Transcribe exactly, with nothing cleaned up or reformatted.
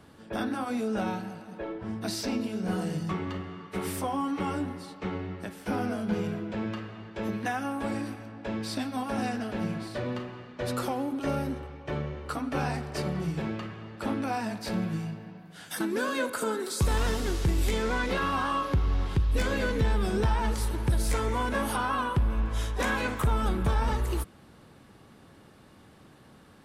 I know you lied, I've seen you lying for four months in front of me, and now we're single enemies. It's cold blood, come back to me, come back to me. I knew you couldn't stand to be here on your own. Knew you never last with someone to hold. Now you're calling back.